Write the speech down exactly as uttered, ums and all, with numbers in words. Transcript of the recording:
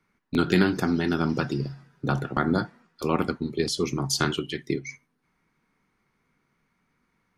No tenen cap mena d'empatia, d'altra banda, a l'hora de complir els seus malsans objectius.